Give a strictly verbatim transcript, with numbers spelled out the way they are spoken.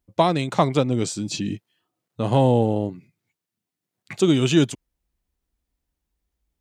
八年抗战那个时期，然后这个游戏的主